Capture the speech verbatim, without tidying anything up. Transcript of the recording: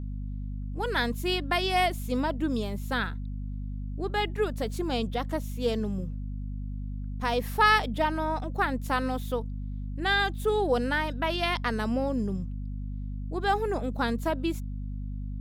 Wonante bɛyɛ simadu miensa a wobɛduru Tachimandwa kɛseɛ no mu. Paifa dwa no nkwanta no so na tu wo nan bɛyɛ anamon num. Wobɛhunu nkwanta bi